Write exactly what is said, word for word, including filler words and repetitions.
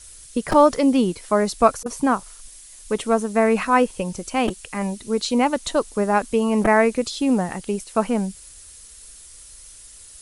He called indeed for his box of snuff, which was a very high thing to take, and which he never took without being in very good humour, at least for him.